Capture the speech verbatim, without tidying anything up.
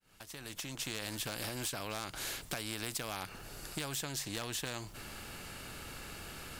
即係你專注享受享受啦。第二你就話憂傷時憂傷。